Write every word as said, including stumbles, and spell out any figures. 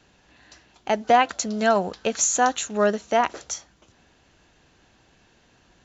I beg to know if such were the fact.